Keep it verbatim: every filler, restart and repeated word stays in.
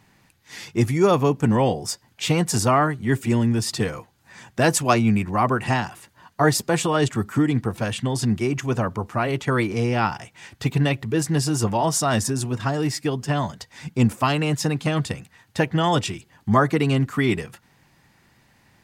If you have open roles, chances are you're feeling this too. That's why you need Robert Half. Our specialized recruiting professionals engage with our proprietary A I to connect businesses of all sizes with highly skilled talent in finance and accounting, technology, marketing, and creative.